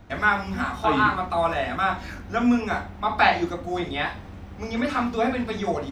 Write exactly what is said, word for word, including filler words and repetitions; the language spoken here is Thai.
แอมมามึงหาข้ออ้างมาตอแหลมากแล้วมึงอ่ะมาแปะอยู่กับกูอย่างเงี้ยมึงยังไม่ทำตัวให้เป็นประโยชน์อีก